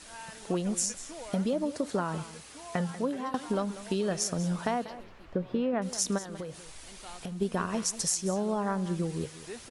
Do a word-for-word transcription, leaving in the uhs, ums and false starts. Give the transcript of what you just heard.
wings, and be able to fly. And we have long feelers on your head to hear and to smell with, and big eyes to see all around you with.